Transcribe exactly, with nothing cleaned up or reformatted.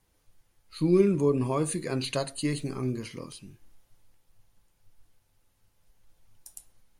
Schulen wurden häufig an Stadtkirchen angeschlossen.